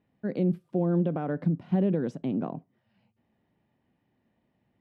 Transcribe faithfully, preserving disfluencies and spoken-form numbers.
informed about our competitors' angle.